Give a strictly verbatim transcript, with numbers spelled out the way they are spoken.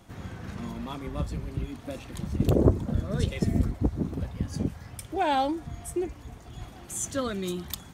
Oh, Mommy loves it when you eat vegetables. Or oh, yeah. Fruit, but yes. Well, it's still in me.